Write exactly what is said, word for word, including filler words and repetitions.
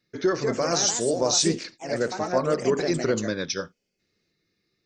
De directeur van de basisschool was ziek en werd vervangen door de interim manager.